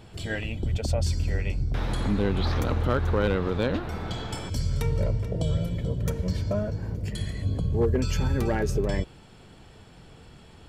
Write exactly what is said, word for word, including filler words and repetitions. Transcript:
Security. We just saw security. And they're just gonna park right over there. Gotta pull around to a parking spot. Okay. We're gonna try to rise the rank.